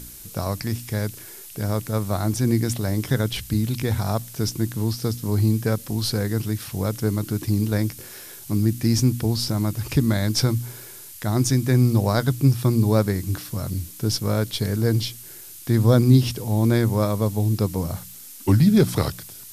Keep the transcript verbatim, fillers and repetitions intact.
Tauglichkeit. Der hat ein wahnsinniges Lenkradspiel gehabt, dass du nicht gewusst hast, wohin der Bus eigentlich fährt, wenn man dorthin lenkt. Und mit diesem Bus sind wir dann gemeinsam ganz in den Norden von Norwegen gefahren. Das war eine Challenge, die war nicht ohne, war aber wunderbar. Olivia fragt,